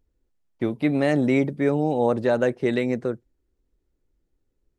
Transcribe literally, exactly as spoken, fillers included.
क्योंकि मैं लीड पे हूँ और ज्यादा खेलेंगे तो